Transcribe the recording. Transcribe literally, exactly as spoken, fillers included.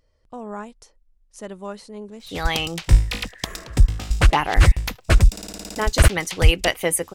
All right, said a voice in English. Feeling better. Not just mentally, but physically.